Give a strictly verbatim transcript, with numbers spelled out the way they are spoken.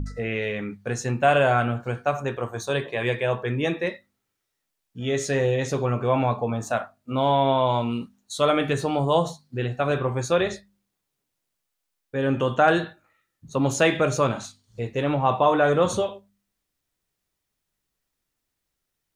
eh, presentar a nuestro staff de profesores que había quedado pendiente, y es eh, eso con lo que vamos a comenzar. No solamente somos dos del staff de profesores, pero en total somos seis personas. Eh, tenemos a Paula Grosso,